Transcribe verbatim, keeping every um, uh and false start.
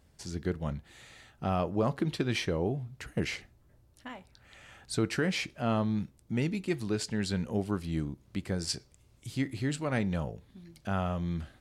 This is a good one. Uh, welcome to the show, Trish. Hi. So Trish, um, maybe give listeners an overview, because here, here's what I know. Mm-hmm. Um,